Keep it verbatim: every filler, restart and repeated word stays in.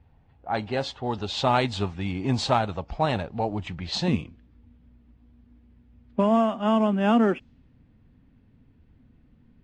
I guess, toward the sides of the inside of the planet, what would you be seeing? Well, out on the outer